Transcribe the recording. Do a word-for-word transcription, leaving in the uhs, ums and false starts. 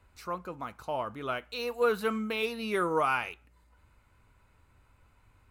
trunk of my car, be like, it was a meteorite.